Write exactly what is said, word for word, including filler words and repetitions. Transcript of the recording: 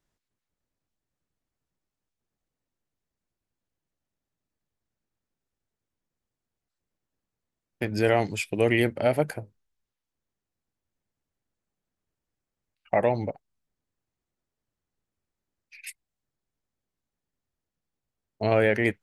يتزرع مش خضار يبقى فاكهة. حرام بقى. اه يا ريت.